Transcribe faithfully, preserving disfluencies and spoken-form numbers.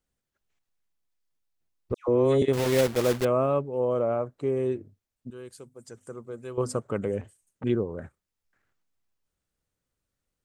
तो ये हो गया गलत जवाब, और आपके जो एक सौ पचहत्तर रुपये थे वो सब कट गए, जीरो हो गए।